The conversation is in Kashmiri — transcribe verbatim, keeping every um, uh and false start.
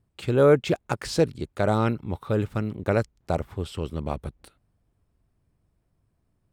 کھلٲڑۍ چھِ اکثر یہِ کران مُخٲلفن غلط طرفہٕ سوزنہٕ باپتھ۔